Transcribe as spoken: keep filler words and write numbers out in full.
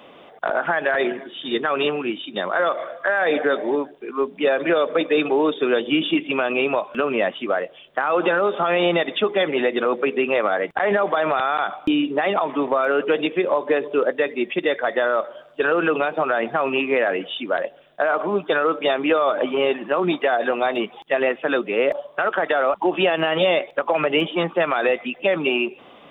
အဟန့်တားရှိတယ်နောက်နှင်းမှုတွေရှိနေပါအဲ့တော့အဲ့ဒါတွေအတွက်ကိုပြန်ပြီးတော့ပိတ်သိမ်းဖို့ဆိုတော့ရေရှည်စီမံကိန်းပေါ့လုပ်နေရရှိပါတယ်ဒါကိုကျွန်တော်တို့ဆောင်ရွက်ရင်းနဲ့တချို့ကဲ့နေလဲကျွန်တော်တို့ပိတ်သိမ်းခဲ့ပါတယ်အဲ့နောက်ပိုင်းမှာဒီ nine October တို့twenty-fifth August တို့ attack တွေဖြစ်တဲ့ခါကျတော့ကျွန်တော်တို့လုပ်ငန်းဆောင်တာတွေနှောင့်နှေးခဲ့တာတွေရှိပါတယ်အဲ့တော့အခုကျွန်တော်တို့ပြန်ပြီးတော့အရင်လုံးနေကြလုပ်ငန်းတွေပြန်လဲဆက်လုပ်တယ်နောက်တစ်ခါကျတော့ကိုဖီအာနန်ရဲ့ recommendation ဆက်မှာလဲဒီ camp တွေ